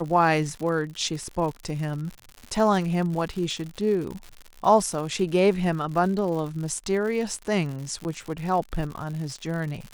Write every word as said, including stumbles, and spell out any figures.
wise words she spoke to him, telling him what he should do. Also, she gave him a bundle of mysterious things which would help him on his journey.